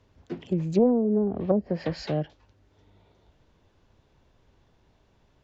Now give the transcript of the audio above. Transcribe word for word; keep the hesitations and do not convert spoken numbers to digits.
сделано в ссср.